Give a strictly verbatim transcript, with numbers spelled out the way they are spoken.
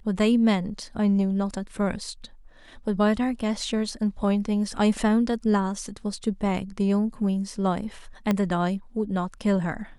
What they meant I knew not at first, but by their gestures and pointings I found at last it was to beg the young queen's life, and that I would not kill her.